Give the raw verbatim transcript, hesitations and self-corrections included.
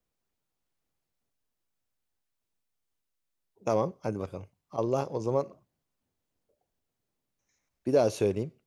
Tamam, hadi bakalım. Allah o zaman bir daha söyleyeyim.